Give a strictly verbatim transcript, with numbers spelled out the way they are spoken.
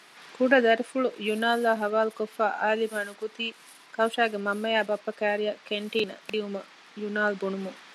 ކުޑަ ދަރިފުޅު ޔުނާލްއާ ހަވާލުކޮށްފައި އާލިމާ ނުކުތީ ކައުޝާގެ މަންމަޔާ ބައްޕަ ކައިރިއަށް ކެންޓީނަށް ދިޔުމަށް ޔުނާލް ބުނުމުން